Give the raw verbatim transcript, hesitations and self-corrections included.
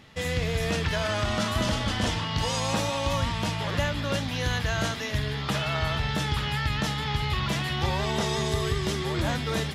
Voy volando en mi ala delta. Voy volando en